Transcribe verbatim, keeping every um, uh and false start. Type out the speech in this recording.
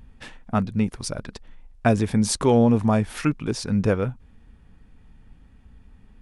underneath was added, as if in scorn of my fruitless endeavour.